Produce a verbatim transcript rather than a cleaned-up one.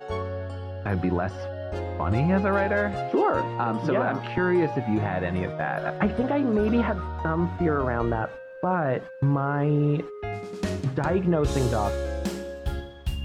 I'd be less funny as a writer? Sure. Um, so yeah. I'm curious if you had any of that. I think I maybe had some fear around that, but my diagnosing doctor